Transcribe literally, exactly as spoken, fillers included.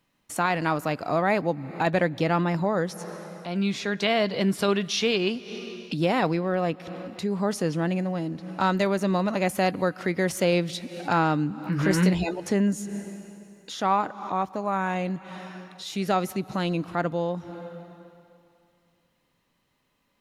side, and I was like, all right, well, I better get on my horse. And you sure did, and so did she. Yeah, we were like two horses running in the wind. Um, there was a moment, like I said, where Krieger saved um, mm-hmm. Kristen Hamilton's shot off the line. She's obviously playing incredible.